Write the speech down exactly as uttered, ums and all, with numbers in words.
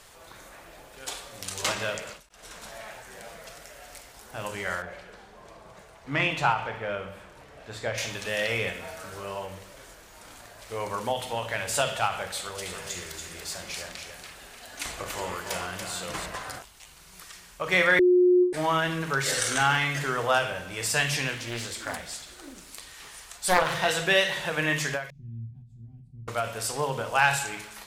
Wind up. That'll be our main topic of discussion today, and we'll go over multiple kind of subtopics related to the ascension before we're done. So, okay, very one verses nine through eleven, the ascension of Jesus Christ. So, as a bit of an introduction about this a little bit last week,